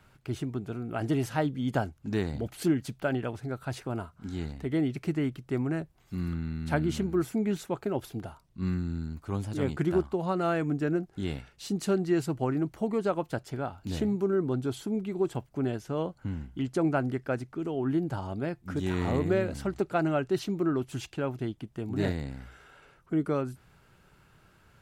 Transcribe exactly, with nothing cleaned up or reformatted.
계신 분들은 완전히 사이비 이단, 네. 몹쓸 집단이라고 생각하시거나 예. 대개는 이렇게 돼 있기 때문에 음. 자기 신분을 숨길 수밖에 없습니다. 음, 그런 사정이 예, 그리고 있다. 또 하나의 문제는 예. 신천지에서 벌이는 포교 작업 자체가 네. 신분을 먼저 숨기고 접근해서 음. 일정 단계까지 끌어올린 다음에 그 예. 다음에 설득 가능할 때 신분을 노출시키라고 돼 있기 때문에 네. 그러니까